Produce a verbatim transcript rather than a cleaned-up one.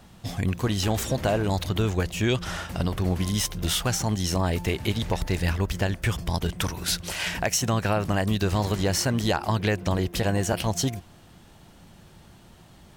Une collision frontale entre deux voitures. Un automobiliste de soixante-dix ans a été héliporté vers l'hôpital Purpan de Toulouse. Accident grave dans la nuit de vendredi à samedi à Anglet dans les Pyrénées-Atlantiques.